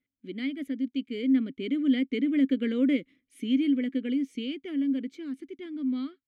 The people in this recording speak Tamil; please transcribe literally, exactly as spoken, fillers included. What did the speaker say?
விநாயகர் சதுர்த்திக்கு நம்ம தெருவுல தெருவிளக்குகளோடு சீரியல் விளக்குகளையும் சேர்த்து அலங்கரிச்சு அசத்திட்டாங்கம்மா.